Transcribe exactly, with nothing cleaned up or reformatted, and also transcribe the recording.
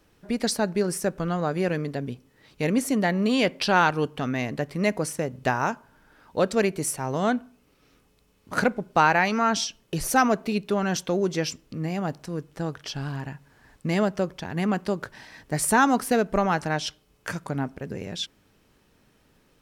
Pitaš sad bi li sve ponovila, vjeruj mi da bi. Jer mislim da nije čar u tome da ti neko sve da, otvoriti salon, hrpu para imaš i samo ti to nešto uđeš. Nema tu tog čara. Nema tog čara. Nema tog da samog sebe promatraš kako napreduješ.